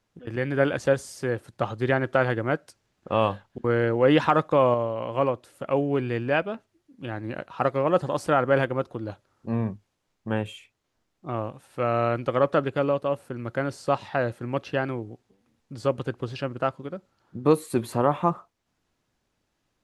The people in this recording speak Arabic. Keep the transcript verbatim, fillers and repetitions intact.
لان ده الاساس في التحضير يعني بتاع الهجمات. اه. و... واي حركه غلط في اول اللعبه، يعني حركه غلط هتاثر على باقي الهجمات كلها. امم. ماشي. اه، فانت جربت قبل كده اللي هو تقف في المكان الصح في الماتش يعني، وتظبط البوزيشن بتاعك وكده؟ بص بصراحة